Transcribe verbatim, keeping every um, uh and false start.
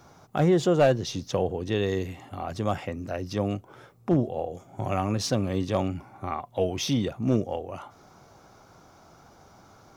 啊，迄个所在就是造福这个啊，即马现代这种布偶，哦，人咧算的迄种啊偶戏啊木偶啊。